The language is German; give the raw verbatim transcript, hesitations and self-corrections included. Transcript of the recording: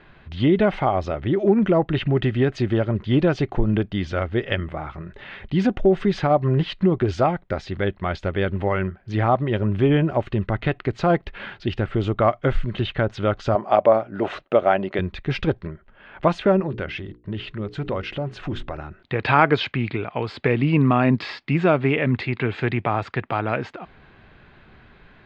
Jeder Faser, wie unglaublich motiviert sie während jeder Sekunde dieser W M waren. Diese Profis haben nicht nur gesagt, dass sie Weltmeister werden wollen, sie haben ihren Willen auf dem Parkett gezeigt, sich dafür sogar öffentlichkeitswirksam, aber luftbereinigend gestritten. Was für ein Unterschied, nicht nur zu Deutschlands Fußballern. Der Tagesspiegel aus Berlin meint, dieser W M-Titel für die Basketballer ist ab.